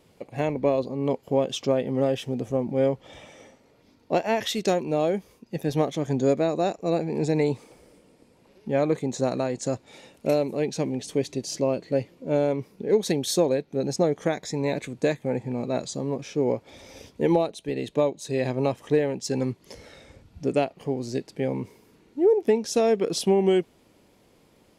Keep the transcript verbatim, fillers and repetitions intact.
The handlebars are not quite straight in relation with the front wheel. I actually don't know if there's much I can do about that. I don't think there's any. Yeah, I'll look into that later. Um, I think something's twisted slightly. Um, it all seems solid, but there's no cracks in the actual deck or anything like that, so I'm not sure. It might just be these bolts here have enough clearance in them that that causes it to be on. You wouldn't think so, but a small move.